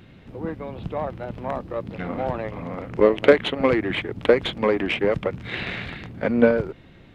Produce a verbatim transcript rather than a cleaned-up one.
We're going to start that mark up in the morning. All right. Well, take some leadership. Take some leadership, and and. Uh,